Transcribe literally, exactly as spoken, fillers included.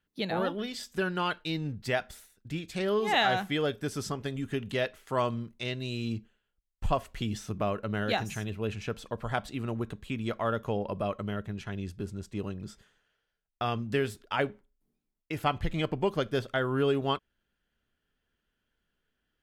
you know. Or at least they're not in-depth details. Yeah. I feel like this is something you could get from any puff piece about American-Chinese yes. relationships, or perhaps even a Wikipedia article about American-Chinese business dealings. Um, there's, I, if I'm picking up a book like this, I really want